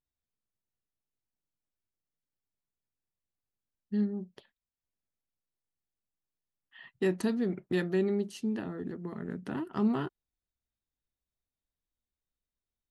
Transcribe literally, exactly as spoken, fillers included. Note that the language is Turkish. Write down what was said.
Evet. Ya tabii ya benim için de öyle bu arada ama